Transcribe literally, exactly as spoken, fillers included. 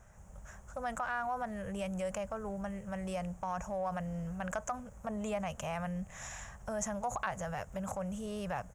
คือมันก็อ้างว่ามันเรียนเยอะแกก็รู้มันมันเรียนป.โทมันมันก็ต้องมันเรียนไหนแกมันเออฉันก็อาจจะแบบเป็นคนที่แบบ